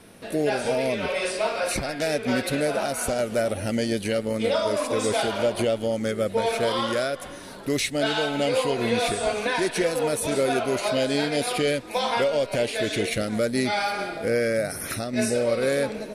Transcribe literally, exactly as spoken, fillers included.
قرآن چقدر میتونه اثر در همه جوان داشته باشه و جوامع و بشریت، دشمنی با اونم شروع میشه. یکی از مسیرهای دشمنی این است که به آتش بکشن، ولی همواره